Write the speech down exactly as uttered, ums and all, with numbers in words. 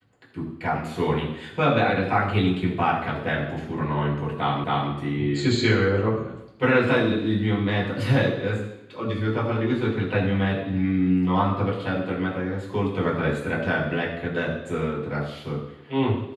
Più canzoni. Poi vabbè, in realtà anche i Linkin Park al tempo furono Sì, importanti. sì, è vero. Però in realtà il, il mio metal, cioè, ho difficoltà a parlare di questo perché in realtà il mio me- il novanta per cento del metal che ascolto è metal estremo, cioè Black Death, Trash. Mm.